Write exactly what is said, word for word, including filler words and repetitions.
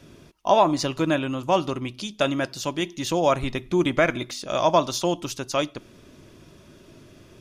Avamisel kõnelenud Valdur Mikita nimetas objekti sooarhitektuuri pärliks ja avaldas lootust, et see aitab